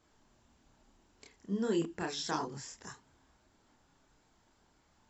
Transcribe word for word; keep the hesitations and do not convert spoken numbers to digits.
ну и пожалуйста